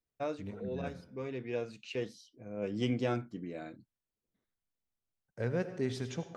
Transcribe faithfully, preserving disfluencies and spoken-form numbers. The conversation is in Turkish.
Birazcık olay Yani böyle birazcık şey e, yin yang gibi yani. evet de işte çok